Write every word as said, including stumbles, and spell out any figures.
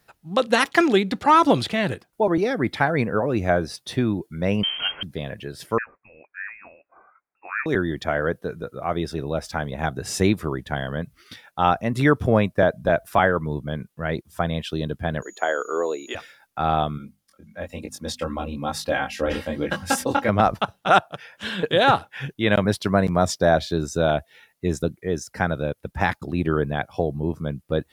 But that can lead to problems, can't it? Well, yeah, retiring early has two main advantages. First, the earlier you retire it, the, the, obviously the less time you have to save for retirement. Uh, and to your point, that that FIRE movement, right? Financially independent, retire early. Yeah. Um, I think it's Mister Money Mustache, right? If anybody wants to look him up. Yeah. You know, Mister Money Mustache is uh, is the is kind of the, the pack leader in that whole movement. But